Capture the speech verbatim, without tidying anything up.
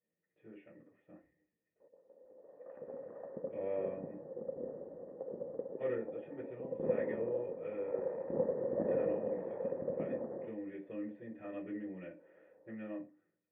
چی داشتم میگفتم؟ آره داشتم به احترام سگه و تنابه میزدم، ولی جمهوری اسلامی مثل این تنابه میمونه. نمیدونم